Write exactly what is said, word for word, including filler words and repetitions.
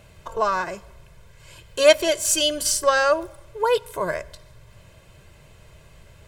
lie. If it seems slow, wait for it.